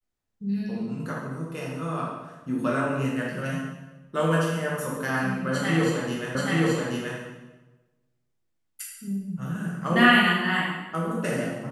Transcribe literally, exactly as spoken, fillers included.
อืผมกับมคุณข้าวแกงก็อยู่คนละโรงเรียนกันใช่ไหมเรามาแชร์ประสบการอืมณ์วัยมัใช่ใช่ธยมกันดีไหมใช่ใช่ดีไหมอืมอ่าเอาได้นะได้เอาตั้งแต่